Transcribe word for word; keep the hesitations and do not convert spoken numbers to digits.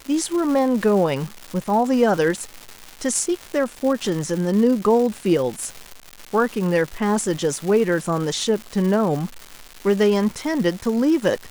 These were men going, with all the others, to seek their fortunes in the new gold fields, working their passage as waiters on the ship to Nome, where they intended to leave it.